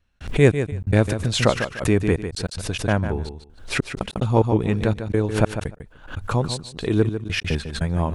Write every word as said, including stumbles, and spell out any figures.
Here we have the construction of the abyss as the shambles. Throughout the whole industrial fabric, a constant elimination is going on.